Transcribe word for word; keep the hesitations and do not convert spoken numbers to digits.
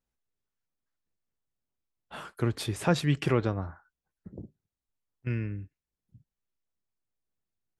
그렇지. 사십이 킬로그램잖아. 음,